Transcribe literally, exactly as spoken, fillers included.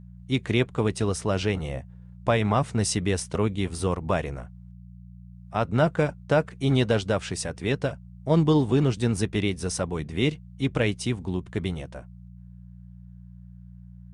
и крепкого телосложения, поймав на себе строгий взор барина. Однако, так и не дождавшись ответа, он был вынужден запереть за собой дверь и пройти вглубь кабинета.